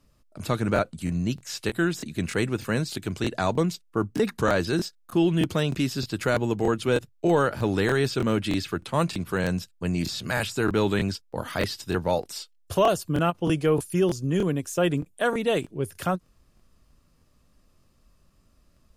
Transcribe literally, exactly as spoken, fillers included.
I'm talking about unique stickers that you can trade with friends to complete albums for big prizes, cool new playing pieces to travel the boards with, or hilarious emojis for taunting friends when you smash their buildings or heist their vaults. Plus, Monopoly Go feels new and exciting every day with con-